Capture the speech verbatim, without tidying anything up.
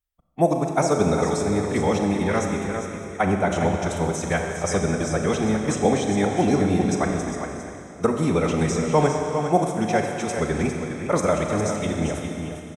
Могут быть особенно грустными, тревожными или разбитыми. Они также могут чувствовать себя особенно безнадежными, беспомощными, унылыми или бесполезными. Другие выраженные симптомы могут включать чувство вины, раздражительность или гнев.